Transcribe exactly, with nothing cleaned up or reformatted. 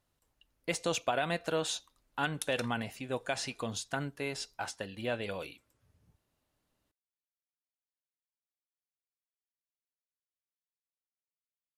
Estos parámetros han permanecido casi constantes hasta el día de hoy.